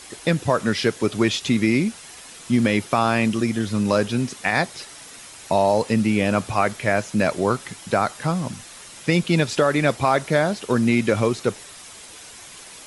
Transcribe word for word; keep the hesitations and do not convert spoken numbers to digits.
in partnership with Wish T V. You may find Leaders and Legends at all indiana podcast network dot com. Thinking of starting a podcast or need to host a